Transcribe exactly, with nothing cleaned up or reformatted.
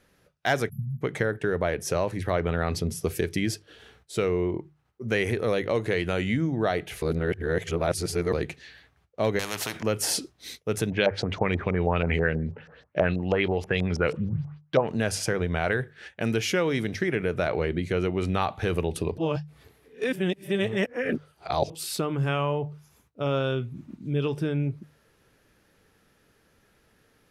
as a comic character by itself, he's probably been around since the fifties. So they are like, okay, now you write for the nerd direction of last. They're like, okay, let's let's let's inject some twenty twenty-one in here and and label things that don't necessarily matter. And the show even treated it that way because it was not pivotal to the plot. If it, if it helps somehow, uh, Middleton